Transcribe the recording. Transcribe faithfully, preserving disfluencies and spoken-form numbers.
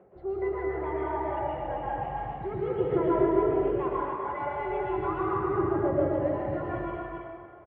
छोटा